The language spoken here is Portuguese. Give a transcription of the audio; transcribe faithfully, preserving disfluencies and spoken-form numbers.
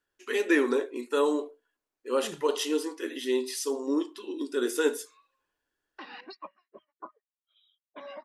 perdeu, né? Então, eu acho que potinhos inteligentes são muito interessantes.